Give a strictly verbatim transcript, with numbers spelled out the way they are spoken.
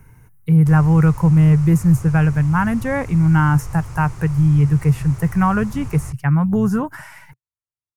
e lavoro come Business Development Manager in una startup di Education Technology che si chiama Busuu.